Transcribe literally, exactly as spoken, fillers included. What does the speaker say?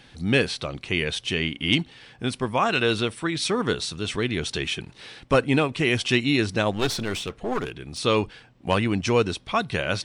Mist on K S J E, and it's provided as a free service of this radio station. But, you know, K S J E is now listener-supported, and so while you enjoy this podcast,